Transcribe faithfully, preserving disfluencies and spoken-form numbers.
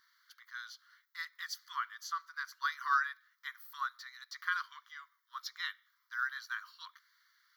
because it, it's fun. It's something that's lighthearted and fun to, to kind of hook you. Once again, there it is, that hook.